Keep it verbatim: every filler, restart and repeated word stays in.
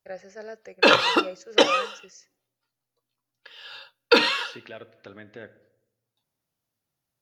gracias a la tecnología y sus avances. Sí, claro, totalmente.